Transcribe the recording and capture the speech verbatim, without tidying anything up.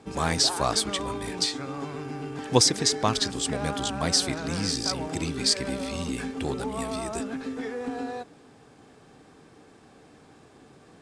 mais fácil ultimamente. Você fez parte dos momentos mais felizes e incríveis que vivi em toda a minha vida.